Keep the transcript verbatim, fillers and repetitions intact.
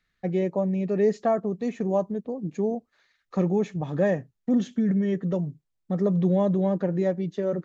आगे कौन नहीं है, तो रेस स्टार्ट होते शुरुआत में तो जो खरगोश भागा है फुल स्पीड में एकदम, मतलब धुआं धुआं कर दिया पीछे, और